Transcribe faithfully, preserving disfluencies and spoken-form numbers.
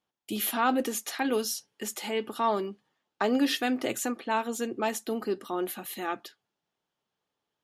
Die Farbe des Thallus ist hellbraun, angeschwemmte Exemplare sind meist dunkelbraun verfärbt.